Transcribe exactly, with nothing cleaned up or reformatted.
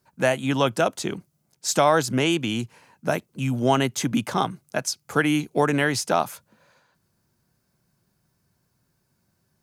that you looked up to, stars maybe that you wanted to become. That's pretty ordinary stuff.